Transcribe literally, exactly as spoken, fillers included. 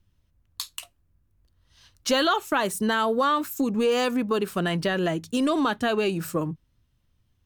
Jollof rice na one food wey everybody for Naija like. E no matter where you from.